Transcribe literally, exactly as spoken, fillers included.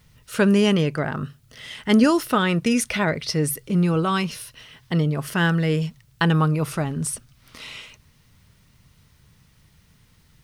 from the Enneagram. And you'll find these characters in your life and in your family and among your friends.